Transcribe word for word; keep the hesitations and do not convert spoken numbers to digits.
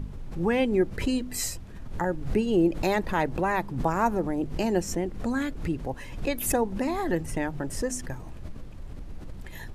when your peeps are being anti-black, bothering innocent black people. It's so bad in San Francisco.